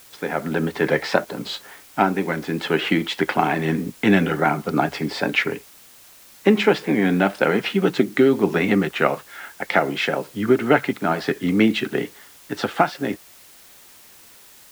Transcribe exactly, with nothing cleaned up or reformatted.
So they have limited acceptance, and they went into a huge decline in, in and around the nineteenth century. Interestingly enough, though, if you were to Google the image of a cowrie shell, you would recognize it immediately. It's a fascinating